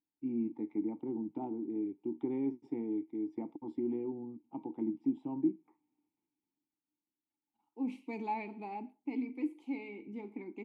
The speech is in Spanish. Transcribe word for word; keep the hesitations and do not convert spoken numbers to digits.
Y te quería preguntar, eh, ¿tú crees eh, que sea posible un apocalipsis zombie? Uy, pues la verdad, Felipe, es que yo creo que